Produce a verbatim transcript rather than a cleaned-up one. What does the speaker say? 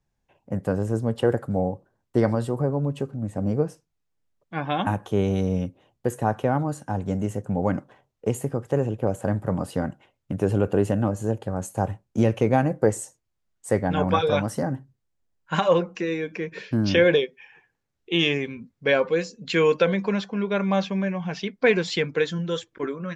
Entonces es muy chévere como, digamos, yo juego mucho con mis amigos Ajá. a que, pues cada que vamos, alguien dice como, bueno, este cóctel es el que va a estar en promoción. Entonces el otro dice, no, ese es el que va a estar. Y el que gane, pues se gana No una paga. promoción. Ah, ok, ok. Mm, Chévere. Y vea, pues yo también conozco un lugar más o menos así, pero siempre es un dos por uno,